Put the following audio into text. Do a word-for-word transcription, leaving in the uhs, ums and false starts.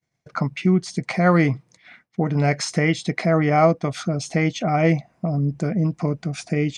computes the carry for the next stage, the carry out of uh, stage I and the input of stage